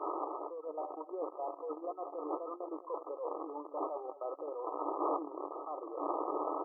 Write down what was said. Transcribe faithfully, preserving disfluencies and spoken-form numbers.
Pero la cubierta podían aterrizar un helicóptero y un cazabombarderos sin Harrier.